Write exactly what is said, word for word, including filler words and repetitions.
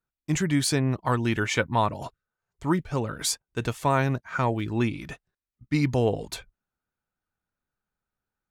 Introducing our leadership model. Three pillars that define how we lead. Be bold.